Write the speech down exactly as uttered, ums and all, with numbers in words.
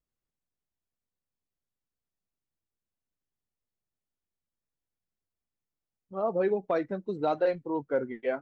हाँ भाई, वो पाइथन कुछ ज्यादा इम्प्रूव कर गया।